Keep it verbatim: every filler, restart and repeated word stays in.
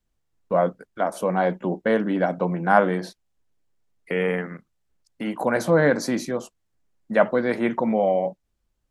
toda la zona de tu pelvis, abdominales. eh, y con esos ejercicios ya puedes ir como